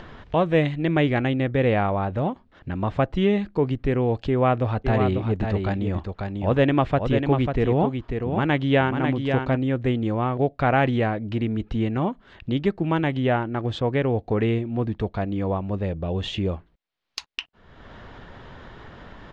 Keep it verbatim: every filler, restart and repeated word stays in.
othe nĩ maiganaine mbere ya watho na mabatie kũgitĩrwo kĩwatho hatarĩ gĩthitũkanio. Othe nĩ mabatie kũgitĩrwo kumanagia na mũthitũkanio thĩinĩ wa gũkararia ngirimiti ĩno, ningĩ kumanagia na gũcogerwo kũrĩ mũthitũkanio wa mũthemba ũcio.